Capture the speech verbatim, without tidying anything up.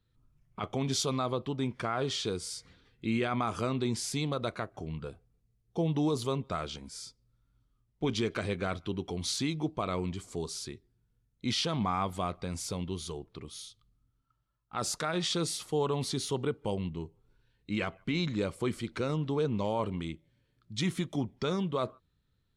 Acondicionava tudo em caixas e ia amarrando em cima da cacunda, com duas vantagens. Podia carregar tudo consigo para onde fosse, e chamava a atenção dos outros. As caixas foram se sobrepondo, e a pilha foi ficando enorme, dificultando a